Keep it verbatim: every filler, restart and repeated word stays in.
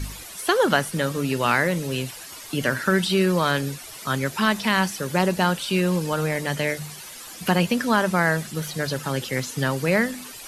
some of us know who you are, and we've either heard you on, on your podcast or read about you in one way or another. But I think a lot of our listeners are probably curious to know, where